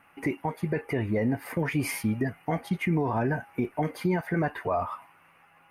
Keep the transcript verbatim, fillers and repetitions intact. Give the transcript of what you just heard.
Propriétés antibactériennes, fongicides, antitumorales et anti-inflammatoires.